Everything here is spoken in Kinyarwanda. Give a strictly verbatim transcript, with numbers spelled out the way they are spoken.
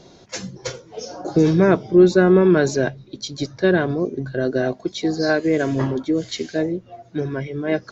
Ku mpapuro zamamaza iki gitaramo bigaragara ko kizabera mu Mujyi wa Kigali mu mahema y'akarere